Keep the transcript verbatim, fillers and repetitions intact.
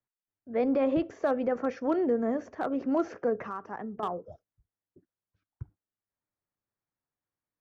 Wenn der Hickser wieder verschwunden ist, habe ich Muskelkater im Bauch.